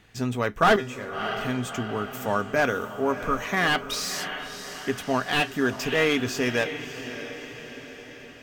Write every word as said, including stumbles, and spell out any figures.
reasons why private charity tends to work far better. Or perhaps it's more accurate today to say that